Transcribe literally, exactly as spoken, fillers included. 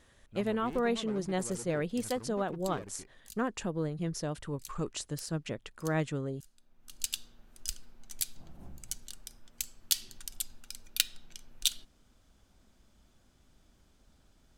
If an operation was necessary, he said so at once, not troubling himself to approach the subject gradually.